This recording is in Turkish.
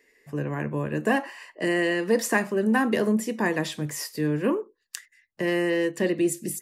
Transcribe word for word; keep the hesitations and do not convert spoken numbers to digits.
var bu arada. Ee, web sayfalarından bir alıntıyı paylaşmak istiyorum. Ee, Talebe biz